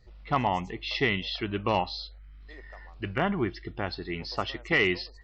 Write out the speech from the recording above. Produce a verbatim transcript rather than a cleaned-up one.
command exchanged through the bus. The bandwidth capacity in such a case